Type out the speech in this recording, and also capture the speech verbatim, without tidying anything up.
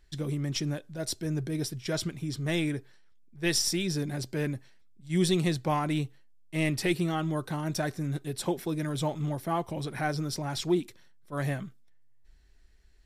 ago, he mentioned that that's been the biggest adjustment he's made this season, has been using his body and taking on more contact, and it's hopefully going to result in more foul calls. It has in this last week for him.